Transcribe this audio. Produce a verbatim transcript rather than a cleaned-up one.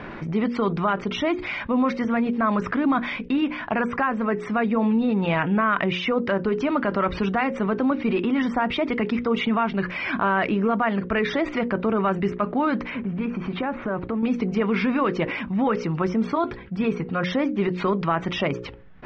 девятьсот двадцать шесть. Вы можете звонить нам из Крыма и рассказывать свое мнение на счет той темы, которая обсуждается в этом эфире, или же сообщать о каких-то очень важных э, и глобальных происшествиях, которые вас беспокоят здесь и сейчас, в том месте, где вы живете. восемь восемьсот десять ноль шесть девятьсот двадцать шесть.